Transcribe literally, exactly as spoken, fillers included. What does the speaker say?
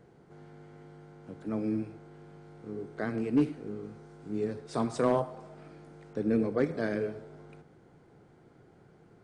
ក្នុងការងារនេះវាសមស្របទៅនឹងអ្វីដែល